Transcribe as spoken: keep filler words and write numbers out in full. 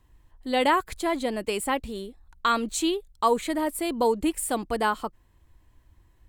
लडाखच्या जनतेसाठी आमची औषधाचे बौद्धिक संपदा हक्क